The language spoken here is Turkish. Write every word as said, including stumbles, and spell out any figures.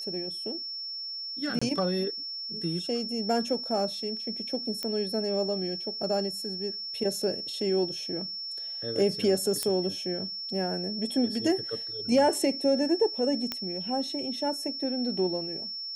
yaptırıyorsun Yani deyip parayı deyip şey değil. Ben çok karşıyım çünkü çok insan o yüzden ev alamıyor. Çok adaletsiz bir piyasa şeyi oluşuyor. Ev evet ya, piyasası kesinlikle oluşuyor. Yani bütün bir de kesinlikle katılıyorum diğer ben. sektörlere de para gitmiyor. Her şey inşaat sektöründe dolanıyor.